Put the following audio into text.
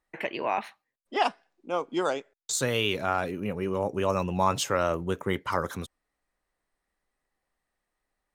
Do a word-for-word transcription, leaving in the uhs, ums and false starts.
I cut you off. Yeah, no, you're right. Say, uh, you know, we all we all know the mantra: with great power comes